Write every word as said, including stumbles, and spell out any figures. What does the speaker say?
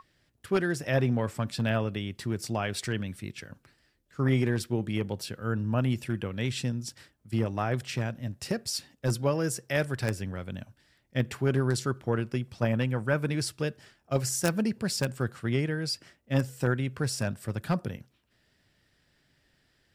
Twitter's adding more functionality to its live streaming feature. Creators will be able to earn money through donations, via live chat and tips, as well as advertising revenue. And Twitter is reportedly planning a revenue split of seventy percent for creators and thirty percent for the company.